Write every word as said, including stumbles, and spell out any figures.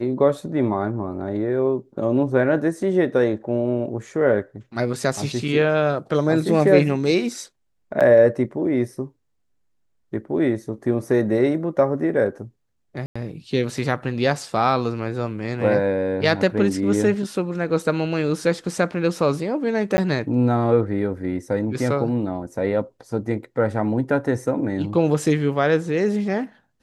E gosto demais, mano. Aí eu, eu não era desse jeito aí com o Shrek. Mas você Assisti, assistia pelo menos uma vez no assistia, mês? é, tipo isso. Tipo isso. Tinha um C D e botava direto. É, que aí você já aprendia as falas, mais ou menos, né? É, E até por isso que você aprendia. viu sobre o negócio da Mamãe Urso, acho que você aprendeu sozinho ou viu na internet? Não, eu vi, eu vi. Isso aí não Viu tinha só... como não. Isso aí a pessoa tinha que prestar muita atenção E mesmo. como você viu várias vezes, né?